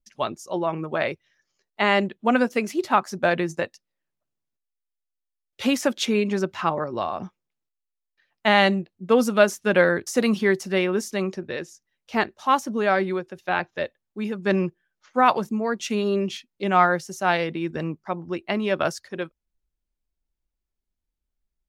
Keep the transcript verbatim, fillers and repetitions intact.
once along the way. And one of the things he talks about is that pace of change is a power law. And those of us that are sitting here today listening to this can't possibly argue with the fact that we have been fraught with more change in our society than probably any of us could have